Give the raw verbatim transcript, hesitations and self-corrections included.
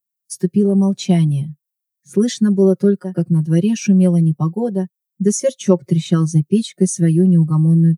Вступило молчание. Слышно было только, как на дворе шумела непогода, да сверчок трещал за печкой свою неугомонную